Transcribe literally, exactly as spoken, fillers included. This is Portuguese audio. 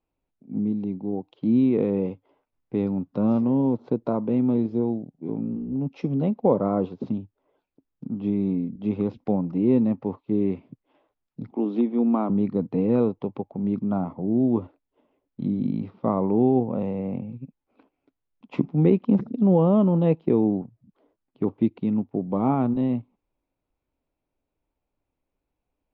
me ligou aqui, é, perguntando, "Ô, você tá bem, mas eu, eu não tive nem coragem, assim, de, de responder, né? Porque, inclusive, uma amiga dela topou comigo na rua e falou, é, tipo, meio que insinuando, né, que eu, que eu fico indo pro bar, né?